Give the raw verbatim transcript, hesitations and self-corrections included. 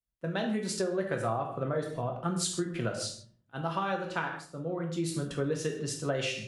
The men who distill liquors are, for the most part, unscrupulous, and the higher the tax, the more inducement to illicit distillation.